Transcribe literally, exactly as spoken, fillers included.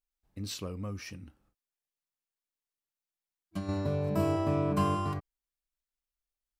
in slow motion.